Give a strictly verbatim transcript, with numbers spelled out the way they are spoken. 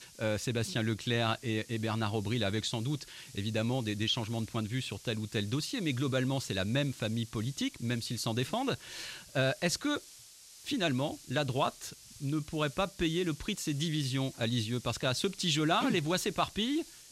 euh, Sébastien Leclerc et, et Bernard Aubry, avec sans doute évidemment des, des changements de point de vue sur tel ou tel dossier, mais globalement c'est la même famille politique, même s'ils s'en défendent. Euh, est-ce que finalement la droite ne pourrait pas payer le prix de ces divisions à Lisieux? Parce qu'à ce petit jeu-là, les voix s'éparpillent